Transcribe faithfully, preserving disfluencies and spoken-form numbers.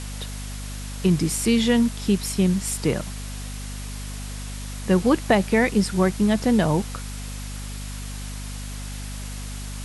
Indecision keeps him still. The woodpecker is working at an oak.